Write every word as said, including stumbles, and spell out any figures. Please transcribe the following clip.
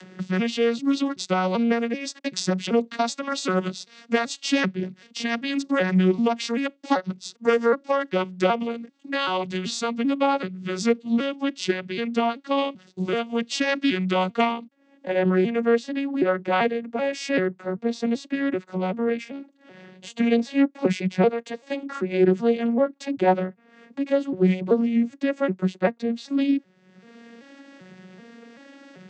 Finishes, resort-style amenities, exceptional customer service. That's Champion. Champion's brand new luxury apartments. River Park of Dublin. Now do something about it. Visit live with champion dot com. live with champion dot com. At Emory University, we are guided by a shared purpose and a spirit of collaboration. Students here push each other to think creatively and work together because we believe different perspectives lead